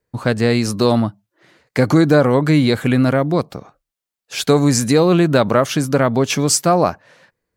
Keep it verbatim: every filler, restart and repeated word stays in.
уходя из дома? Какой дорогой ехали на работу? Что вы сделали, добравшись до рабочего стола?